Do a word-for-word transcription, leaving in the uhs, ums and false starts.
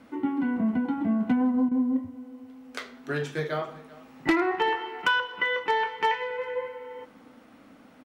Bridge pickup.